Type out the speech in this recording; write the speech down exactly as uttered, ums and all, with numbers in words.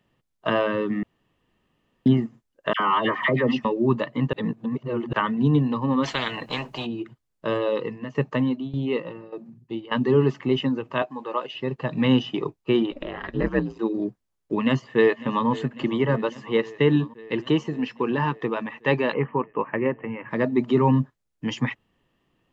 آم، تركيز آه، على حاجة مش موجودة. انت عاملين ان هما مثلا انت آه، الناس التانية دي آه، بيهندلوا الاسكليشنز بتاعت مدراء الشركة، ماشي اوكي، ليفلز و... وناس في في مناصب كبيرة، بس هي ستيل الكيسز مش كلها بتبقى محتاجة ايفورت وحاجات، هي حاجات بتجيلهم مش محتاجة